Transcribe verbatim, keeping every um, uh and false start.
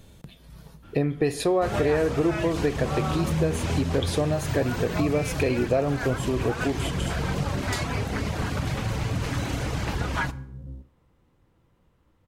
Empezó a crear grupos de catequistas y personas caritativas que ayudaron con sus recursos.